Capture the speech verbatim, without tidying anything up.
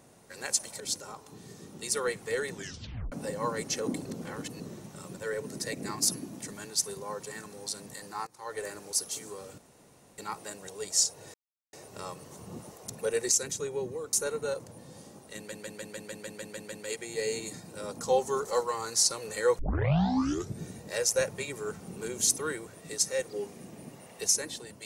and that's because stop. These are a very they are a choking power, um, and they're able to take down some tremendously large animals and, and non-target animals that you uh, cannot then release. Um, but it essentially will work. Set it up, and, and, and, and, and, and, and, and maybe a uh, culvert, a run, some narrow. As that beaver moves through, his head will essentially be